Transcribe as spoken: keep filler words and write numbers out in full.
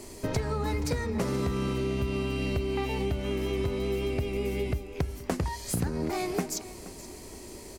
Something